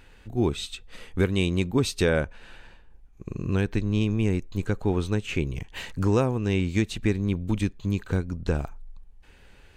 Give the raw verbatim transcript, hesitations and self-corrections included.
Гость. Вернее, не гость, а... Но это не имеет никакого значения. Главное, ее теперь не будет никогда.